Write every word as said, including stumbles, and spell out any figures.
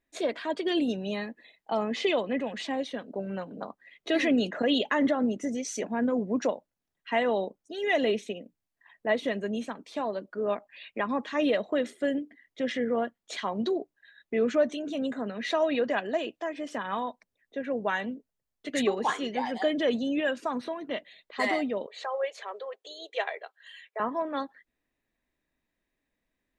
且它这个里面，嗯、呃，是有那种筛选功能的，就是你可以按照你自己喜欢的舞种，还有音乐类型，来选择你想跳的歌，然后它也会分，就是说强度，比如说今天你可能稍微有点累，但是想要就是玩这个游戏，就是跟着音乐放松一点，它就有稍微强度低一点的。然后呢，